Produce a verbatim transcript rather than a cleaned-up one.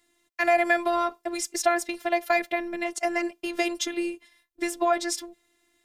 And I remember we started speaking for like five, ten minutes, and then eventually this boy just